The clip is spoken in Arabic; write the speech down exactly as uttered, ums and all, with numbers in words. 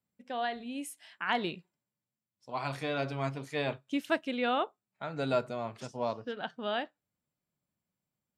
الكواليس علي. صباح الخير يا جماعة الخير، كيفك اليوم؟ الحمد لله تمام، شو اخبارك؟ شو الاخبار؟